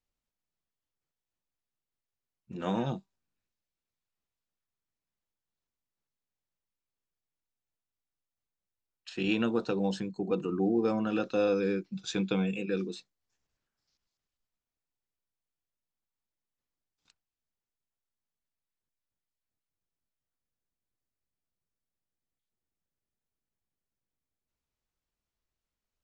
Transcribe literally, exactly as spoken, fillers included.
No, sí, no cuesta como cinco o cuatro lucas una lata de doscientos mililitros, algo así.